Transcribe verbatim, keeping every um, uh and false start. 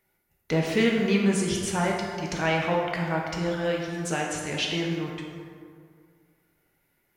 Der Film nehme sich Zeit, die drei Hauptcharaktere jenseits der Stereotypen